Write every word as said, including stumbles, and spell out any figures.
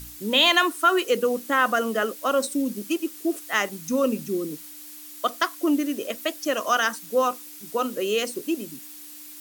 nenam fawi e dow tabal ngal orasuuji ɗiɗi kuftaadi joni joni o takkondiri e feccere oras goto gonɗo yeeso ɗiɗi ɗi